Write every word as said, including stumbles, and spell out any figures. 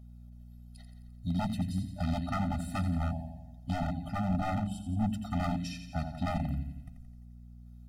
Il étudie à l'école de Fervor et au Cromwell's Wood College à Clay.